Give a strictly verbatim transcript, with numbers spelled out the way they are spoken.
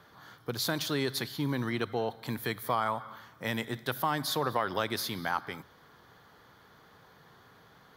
But essentially, it's a human-readable config file, and it defines sort of our legacy mapping.